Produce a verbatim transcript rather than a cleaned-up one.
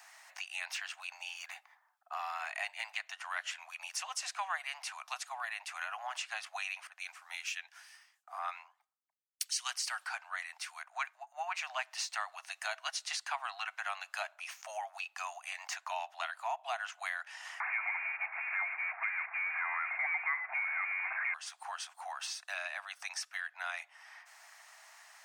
the answers we need uh, and, and get the direction we need. So let's just go right into it. Let's go right into it. I don't want you guys waiting for the information. Um, so let's start cutting right into it. What, what would you like to start with? The gut? Let's just cover a little bit on the gut before we go into gallbladder. Gallbladder's where... Of course, of course, uh, everything Spirit and I